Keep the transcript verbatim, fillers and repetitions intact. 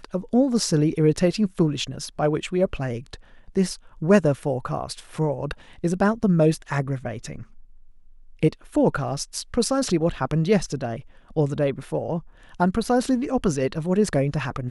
of all the silly, irritating foolishness by which we are plagued, this weather forecast fraud is about the most aggravating. It forecasts precisely what happened yesterday, or the day before, and precisely the opposite of what is going to happen